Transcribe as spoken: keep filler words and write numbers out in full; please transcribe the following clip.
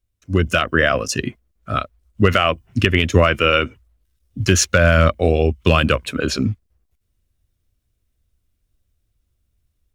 with that reality uh, without giving into either despair or blind optimism.